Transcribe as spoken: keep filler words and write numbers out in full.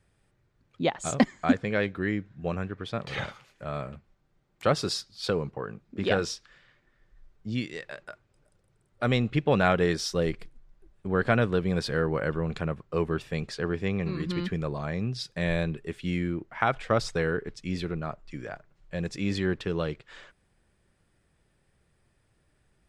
Yes. uh, I think I agree one hundred percent with that. Uh, trust is so important because yeah. you, I mean, people nowadays, like, we're kind of living in this era where everyone kind of overthinks everything and mm-hmm. reads between the lines. And if you have trust there, it's easier to not do that. And it's easier to, like,